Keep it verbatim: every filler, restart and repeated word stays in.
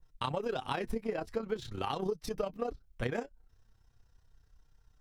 আমাদের আয় থেকে আজকাল বেশ লাভ হচ্ছে তো আপনার, তাই না?